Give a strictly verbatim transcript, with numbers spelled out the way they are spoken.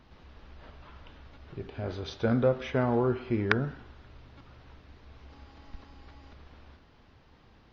It has a stand-up shower here.